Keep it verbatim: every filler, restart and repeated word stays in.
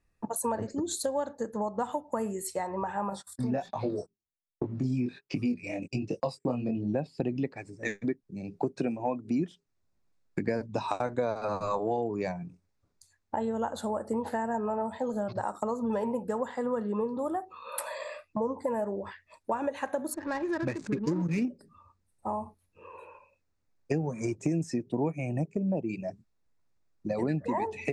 بس ما لقيتلوش صور ت- توضحه كويس يعني، ما ما لا شفتوش. هو كبير كبير يعني، انت اصلا من لف رجلك هتتعبك من كتر ما هو كبير. بجد حاجة واو يعني. ايوه، لا شوقتني فعلا ان انا اروح الغردقه خلاص، بما ان الجو حلو اليومين دول ممكن اروح واعمل حتى. بص احنا عايزه ارتب بس هدومي. اوعي، اه. اوعي تنسي تروحي هناك المارينا. لو انت المكان. بتحبي